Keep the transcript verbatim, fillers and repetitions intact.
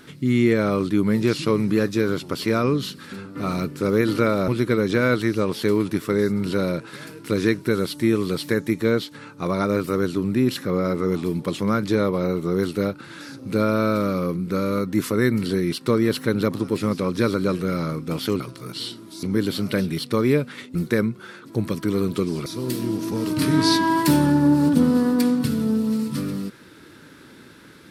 I els diumenges són viatges especials a través de música de jazz i dels seus diferents eh, trajectes, estils, estètiques, a vegades a través d'un disc, a vegades a través d'un personatge, a vegades a través de, de, de diferents històries que ens ha proporcionat el jazz al llarg de, dels seus altres. Més de cent anys d'història, intentem compartir-les amb tots vosaltres.